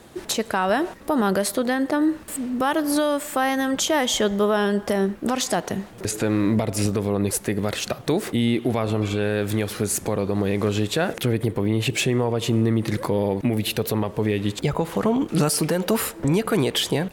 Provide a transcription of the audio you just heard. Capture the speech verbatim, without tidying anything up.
ciekawe, pomaga studentom. W bardzo fajnym czasie odbywają te warsztaty. Jestem bardzo zadowolony z tych warsztatów i uważam, że wniosły sporo do mojego życia. Człowiek nie powinien się przejmować innymi, tylko mówić to, co ma powiedzieć. Jako forum dla studentów niekoniecznie.